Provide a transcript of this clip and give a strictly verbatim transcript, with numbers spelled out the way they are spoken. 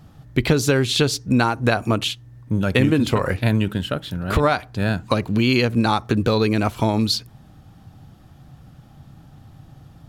because there's just not that much like inventory. New and new construction, right? Correct. Yeah. Like we have not been building enough homes